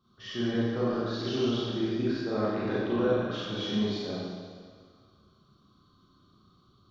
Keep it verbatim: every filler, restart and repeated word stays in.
Diccionari dels excessos estilístics de l'arquitectura expressionista.